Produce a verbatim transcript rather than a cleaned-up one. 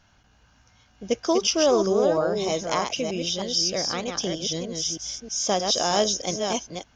The cultural lore has attributions or annotations such as an ethnic